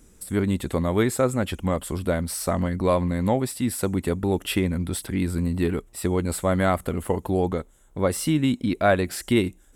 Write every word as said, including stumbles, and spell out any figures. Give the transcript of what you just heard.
Сверните то на Вейса, значит мы обсуждаем самые главные новости и события блокчейн-индустрии за неделю. Сегодня с вами авторы форклога Василий и Алекс Кей.